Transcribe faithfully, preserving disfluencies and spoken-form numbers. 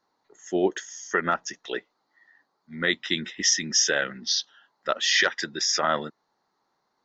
fought frantically, making hissing sounds that shattered the silence.